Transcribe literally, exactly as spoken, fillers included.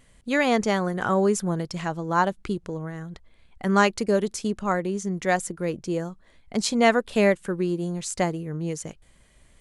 Your Aunt Ellen always wanted to have a lot of people around, and liked to go to tea parties and dress a great deal, and she never cared for reading or study or music.